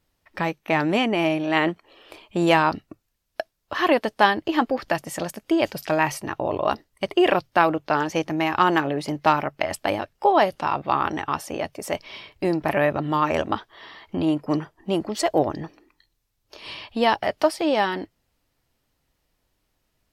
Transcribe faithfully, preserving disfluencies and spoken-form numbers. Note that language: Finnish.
kaikkea meneillään. Ja harjoitetaan ihan puhtaasti sellaista tietoista läsnäoloa. Että irrottaudutaan siitä meidän analyysin tarpeesta ja koetaan vaan ne asiat ja se ympäröivä maailma niin kuin, niin kuin se on. Ja tosiaan